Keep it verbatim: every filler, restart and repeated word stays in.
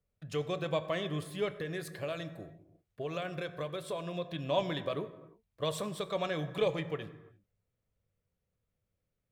ଯୋଗ ଦେବା ପାଇଁ ରୁଷୀୟ ଟେନିସ୍ ଖେଳାଳିଙ୍କୁ ପୋଲାଣ୍ଡରେ ପ୍ରବେଶ ଅନୁମତି ନ ମିଳିବାରୁ ପ୍ରଶଂସକମାନେ ଉଗ୍ର ହୋଇପଡ଼ିଲେ।